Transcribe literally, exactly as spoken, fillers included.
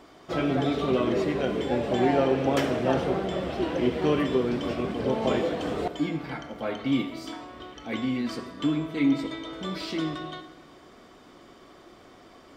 Hacemos mucho la visita que consolida aún más el lazo histórico entre nuestros dos países. Impact of ideas, ideas of doing things, of pushing